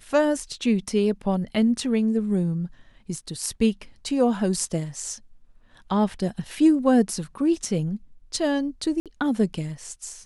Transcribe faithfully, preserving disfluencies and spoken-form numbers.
first duty upon entering the room is to speak to your hostess. After a few words of greeting, turn to the other guests.